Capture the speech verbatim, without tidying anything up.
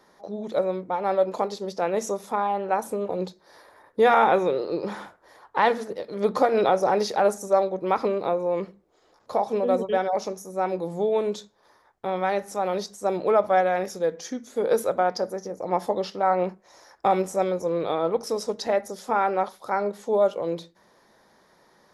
gut. Also, bei anderen Leuten konnte ich mich da nicht so fallen lassen und ja, also, hm, einf wir können also eigentlich alles zusammen gut machen, also kochen oder so. Wir Mhm. haben ja auch schon zusammen gewohnt, äh, waren jetzt zwar noch nicht zusammen im Urlaub, weil er da nicht so der Typ für ist, aber er hat tatsächlich jetzt auch mal vorgeschlagen, ähm, zusammen in so 'n, äh, Luxushotel zu fahren nach Frankfurt und